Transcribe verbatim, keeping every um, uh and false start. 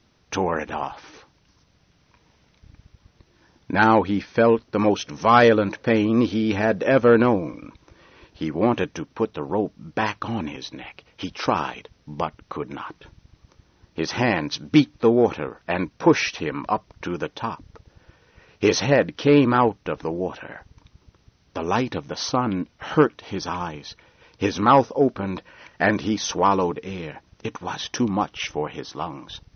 tore it off. Now he felt the most violent pain he had ever known. He wanted to put the rope back on his neck. He tried, but could not. His hands beat the water and pushed him up to the top. His head came out of the water. The light of the sun hurt his eyes. His mouth opened, and he swallowed air. It was too much for his lungs.